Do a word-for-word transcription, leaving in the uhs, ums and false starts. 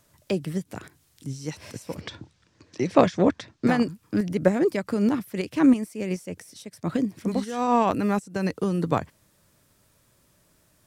Äggvita. Jättesvårt. Det är för svårt. Men ja. Det behöver inte jag kunna. För det kan min serie sex köksmaskin från Bosch. Ja, nej men alltså den är underbar.